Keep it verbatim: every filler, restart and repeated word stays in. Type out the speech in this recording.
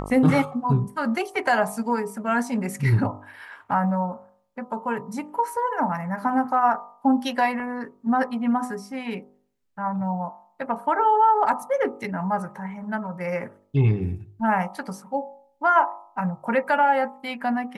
全然もう、そうできてたらすごい素晴らしいんですけうん。ど、あの、やっぱこれ実行するのがね、なかなか本気がいる、ま、いりますし、あの、やっぱフォロワーを集めるっていうのはまず大変なので、ええ、はい、ちょっとそこは、あの、これからやっていかなきゃ